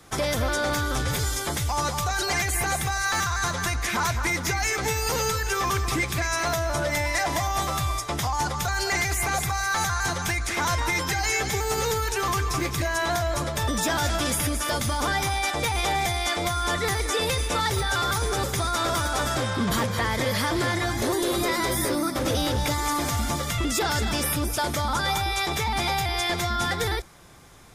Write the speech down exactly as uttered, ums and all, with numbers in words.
ओतने सबात खाती जइबू रूठ गए हो ओतने सबात खाती जइबू रूठ गए जदी सुतबहे देवर जी पलंग पर भतार हमर भुइया सुती का जदी सुतबहे